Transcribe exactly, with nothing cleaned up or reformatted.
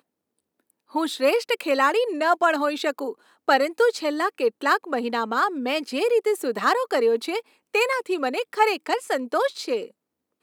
હું શ્રેષ્ઠ ખેલાડી ન પણ હોઈ શકું, પરંતુ છેલ્લા કેટલાક મહિનામાં મેં જે રીતે સુધારો કર્યો છે, તેનાથી મને ખરેખર સંતોષ છે.